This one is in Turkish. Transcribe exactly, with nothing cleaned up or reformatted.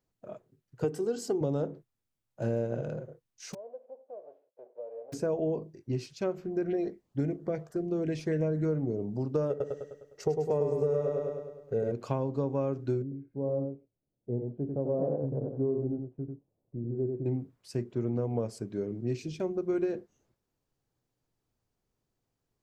Katılırsın bana. Ee, şu anda çok fazla şiddet var ya. Mesela o Yeşilçam filmlerine dönüp baktığımda öyle şeyler görmüyorum. Burada çok fazla e, kavga var, dövüş var, entrika var. Gördüğünüz Türk dizi ve film sektöründen bahsediyorum. Yeşilçam'da böyle